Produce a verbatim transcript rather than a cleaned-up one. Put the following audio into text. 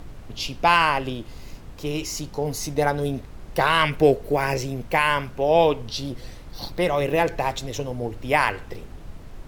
principali che si considerano in campo o quasi in campo oggi, però in realtà ce ne sono molti altri.